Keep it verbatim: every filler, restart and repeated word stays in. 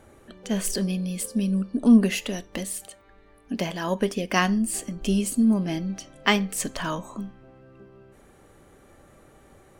dass du in den nächsten Minuten ungestört bist und erlaube dir ganz in diesen Moment einzutauchen.